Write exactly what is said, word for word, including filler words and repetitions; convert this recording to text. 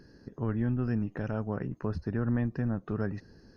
Oriundo de Nicaragua y posteriormente naturalizado.